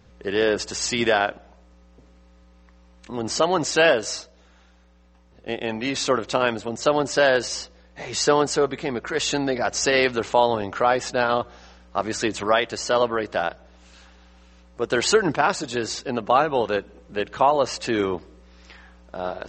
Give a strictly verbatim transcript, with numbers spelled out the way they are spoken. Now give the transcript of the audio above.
it is to see that when someone says, in these sort of times, when someone says, hey, so-and-so became a Christian, they got saved, they're following Christ now, obviously it's right to celebrate that. But there are certain passages in the Bible that, that call us to uh,